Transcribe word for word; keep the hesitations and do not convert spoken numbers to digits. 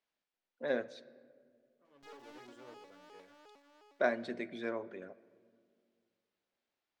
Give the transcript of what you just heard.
Evet. Ama böyle de güzel oldu bence ya. Bence de güzel oldu ya.